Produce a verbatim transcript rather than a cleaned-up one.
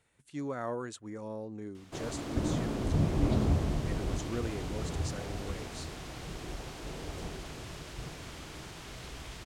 a few hours we all knew just which ship was leaving, and it was really in most exciting ways.